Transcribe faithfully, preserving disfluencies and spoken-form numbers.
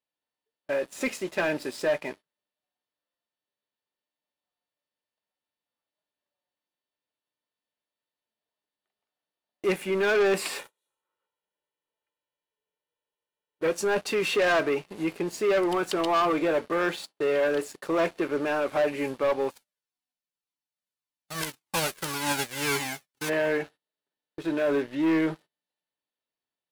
at sixty times a second. If you notice, that's not too shabby. You can see every once in a while we get a burst there. That's the collective amount of hydrogen bubbles. Let me pull it from another view here. There, there's another view.